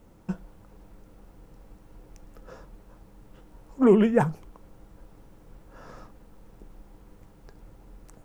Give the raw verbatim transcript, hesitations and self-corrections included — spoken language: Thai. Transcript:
รู้หรือยัง